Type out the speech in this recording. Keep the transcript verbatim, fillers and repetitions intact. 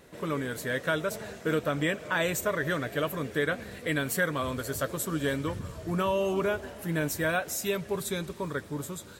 con la Universidad de Caldas, pero también a esta región, aquí a la frontera, en Anserma, donde se está construyendo una obra financiada cien por ciento con recursos